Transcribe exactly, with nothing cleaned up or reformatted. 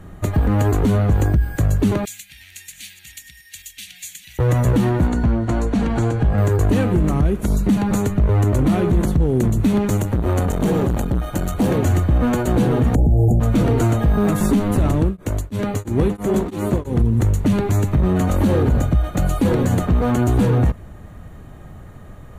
Every night when I get home, oh, oh, oh, I sit down, wait for the phone. Oh, oh, oh.